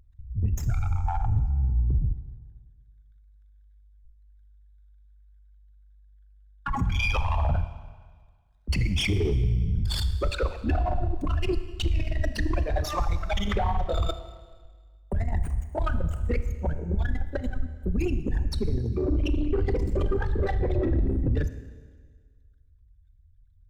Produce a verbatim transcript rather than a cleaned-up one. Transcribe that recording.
Let's go. Nobody can do it. That's right. We are the West on the six point one F M. We got you. Just